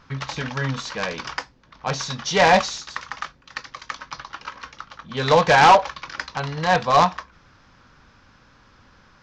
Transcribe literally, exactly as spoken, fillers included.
to RuneScape. I suggest you log out and never